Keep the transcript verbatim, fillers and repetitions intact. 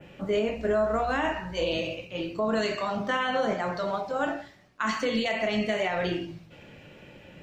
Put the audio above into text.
de prórroga del cobro de contado del automotor hasta el día treinta de abril.